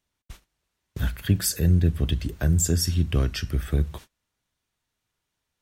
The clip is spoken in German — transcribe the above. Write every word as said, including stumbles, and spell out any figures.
Nach Kriegsende wurde die ansässige deutsche Bevölkerung